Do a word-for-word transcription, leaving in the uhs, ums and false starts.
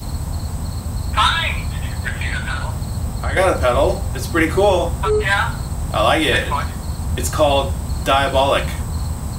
Fine. Did you see the pedal? I got a pedal. It's pretty cool. Yeah. I like it. It's called Diabolic.